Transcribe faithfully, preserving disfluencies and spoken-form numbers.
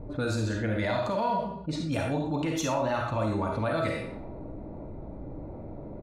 suppose, is there going to be alcohol? He said, yeah, we'll, we'll get you all the alcohol you want. I'm like, okay.